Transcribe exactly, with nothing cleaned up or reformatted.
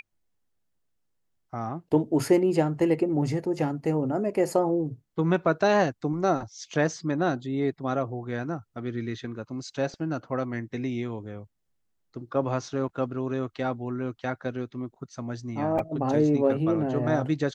हाँ। तुम उसे नहीं जानते लेकिन मुझे तो जानते हो ना मैं कैसा हूँ। तुम्हें पता है तुम ना स्ट्रेस में ना, जो ये तुम्हारा हो गया ना अभी रिलेशन का, तुम स्ट्रेस में ना थोड़ा मेंटली ये हो गए हो। तुम कब हंस रहे हो, कब रो रहे हो, क्या बोल रहे हो, क्या कर रहे हो, तुम्हें खुद समझ नहीं आ हाँ रहा, कुछ जज भाई नहीं कर पा वही रहा हो। ना जो मैं यार। अभी जज